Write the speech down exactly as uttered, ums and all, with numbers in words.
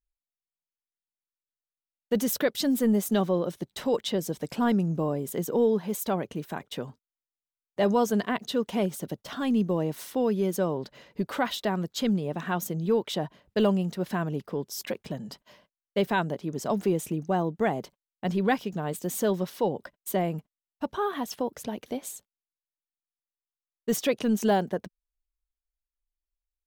The descriptions in this novel of the tortures of the climbing boys is all historically factual. There was an actual case of a tiny boy of four years old who crashed down the chimney of a house in Yorkshire belonging to a family called Strickland. They found that he was obviously well bred, and he recognised a silver fork, saying, "Papa has forks like this." The Stricklands learnt that the